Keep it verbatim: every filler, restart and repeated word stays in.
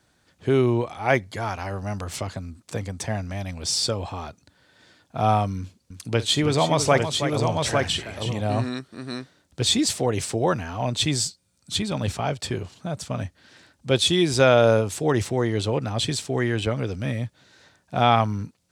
who I, God, I remember fucking thinking Taryn Manning was so hot. Um, but she was almost like, she was almost like, you know, mm-hmm, mm-hmm. But she's forty-four now and she's, she's only five two. That's funny. But she's uh, forty-four years old now. She's four years younger than me. Um,